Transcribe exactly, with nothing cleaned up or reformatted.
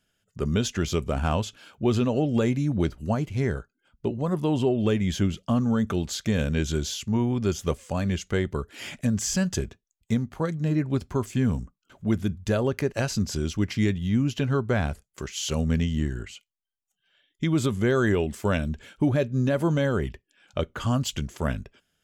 The mistress of the house was an old lady with white hair, but one of those old ladies whose unwrinkled skin is as smooth as the finest paper, and scented, impregnated with perfume, with the delicate essences which she had used in her bath for so many years. He was a very old friend who had never married, a constant friend,